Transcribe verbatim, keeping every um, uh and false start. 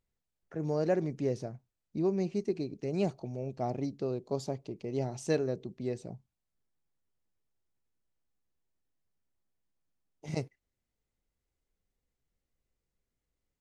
remodelar mi pieza. Y vos me dijiste que tenías como un carrito de cosas que querías hacerle a tu pieza.